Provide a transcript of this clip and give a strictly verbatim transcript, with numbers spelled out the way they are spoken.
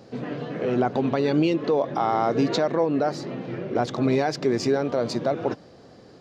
el acompañamiento a dichas rondas, las comunidades que decidan transitar por